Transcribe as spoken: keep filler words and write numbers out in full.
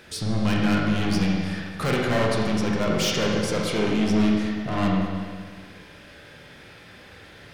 Someone might not be using credit cards or things like that, which Stripe accepts really easily. Um,